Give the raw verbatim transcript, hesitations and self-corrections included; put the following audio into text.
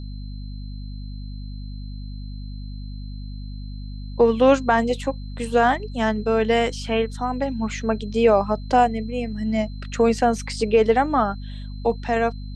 Olur, bence çok güzel. Yani böyle şey falan benim hoşuma gidiyor. Hatta ne bileyim hani çoğu insan sıkıcı gelir ama opera